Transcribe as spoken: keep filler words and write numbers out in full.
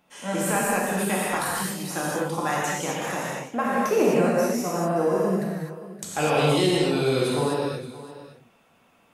Et ça, ça peut faire partie du syndrome traumatique après. Marc, qui est donc ce syndrome de Rosenthal? Alors, ils viennent de...